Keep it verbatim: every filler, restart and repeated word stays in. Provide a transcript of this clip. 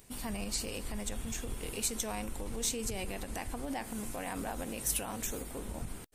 এখানে এসে এখানে যখন এসে জয়েন করব সেই জায়গাটা দেখাবো। দেখানোর পরে আমরা আবার নেক্সট রাউন্ড শুরু করব।